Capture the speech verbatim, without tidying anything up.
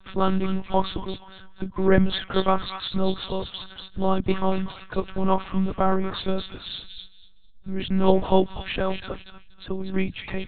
Landing fossils, the grimmest crevassed snow slopes lie behind, cut one off from the barrier surface. There is no hope of shelter till we reach Cape